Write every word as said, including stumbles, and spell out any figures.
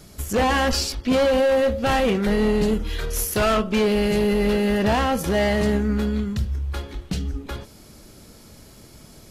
Zaśpiewajmy sobie razem.